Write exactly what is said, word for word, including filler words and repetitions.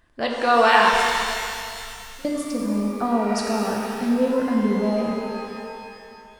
Let go aft! Instantly all was gone, and we were underway.